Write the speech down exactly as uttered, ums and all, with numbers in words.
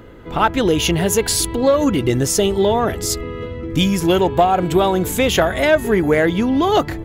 Population has exploded in the Saint Lawrence. These little bottom-dwelling fish are everywhere you look.